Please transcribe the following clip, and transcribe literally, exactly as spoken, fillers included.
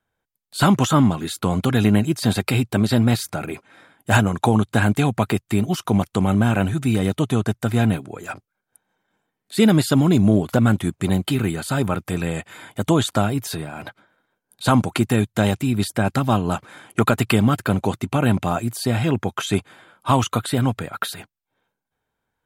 Sampo Sammalisto on todellinen itsensä kehittämisen mestari, ja hän on koonnut tähän teopakettiin uskomattoman määrän hyviä ja toteutettavia neuvoja. Siinä missä moni muu tämän tyyppinen kirja saivartelee ja toistaa itseään, Sampo kiteyttää ja tiivistää tavalla, joka tekee matkan kohti parempaa itseä helpoksi, hauskaksi ja nopeaksi.